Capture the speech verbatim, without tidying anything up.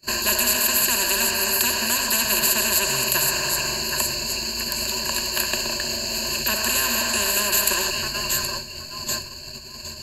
La disaffezione della mente non deve essere eseguita. Apriamo il nostro